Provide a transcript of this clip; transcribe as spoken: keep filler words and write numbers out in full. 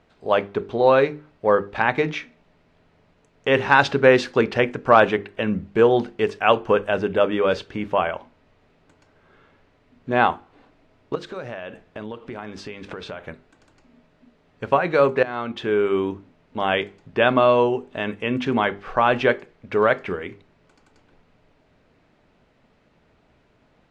like deploy or package, it has to basically take the project and build its output as a W S P file. Now, let's go ahead and look behind the scenes for a second. If I go down to my demo and into my project directory,